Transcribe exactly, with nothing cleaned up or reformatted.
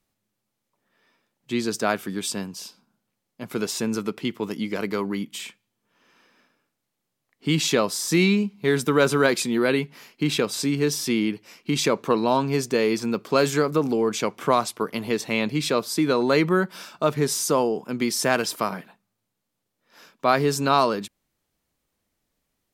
Jesus died for your sins and for the sins of the people that you got to go reach. He shall see, here's the resurrection, you ready? He shall see his seed, he shall prolong his days, and the pleasure of the Lord shall prosper in his hand. He shall see the labor of his soul and be satisfied. By his knowledge,